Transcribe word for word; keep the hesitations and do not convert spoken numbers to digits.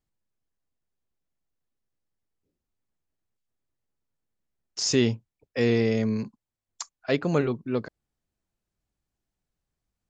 Sí, em, hay como lo-